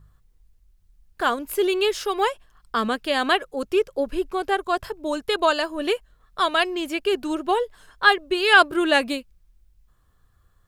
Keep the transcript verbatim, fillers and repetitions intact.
কাউন্সেলিংয়ের সময় আমাকে আমার অতীত অভিজ্ঞতার কথা বলতে বলা হলে আমার নিজেকে দুর্বল আর বেআব্রু লাগে।